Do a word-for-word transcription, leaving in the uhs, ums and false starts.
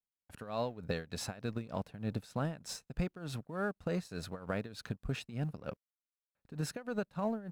After all, with their decidedly alternative slants, the papers were places where writers could push the envelope. To discover the tolerant